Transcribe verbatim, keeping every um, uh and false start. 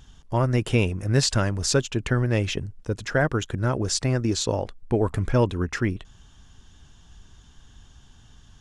On they came, and this time with such determination that the trappers could not withstand the assault, but were compelled to retreat.